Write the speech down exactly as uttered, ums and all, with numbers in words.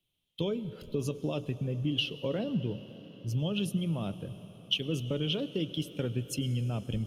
Той, хто заплатить найбільшу оренду, зможе знімати. Чи ви збережете якісь традиційні напрямки